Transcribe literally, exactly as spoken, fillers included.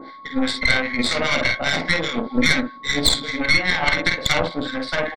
que nuestra emisora ha tenido en su mayoría ahorita que estamos pues en esta